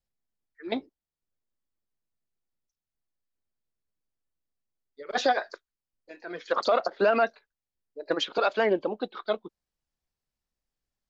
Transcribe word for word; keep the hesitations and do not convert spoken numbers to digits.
فاهمني؟ يا باشا، انت مش تختار افلامك، انت مش تختار افلامك، انت ممكن تختار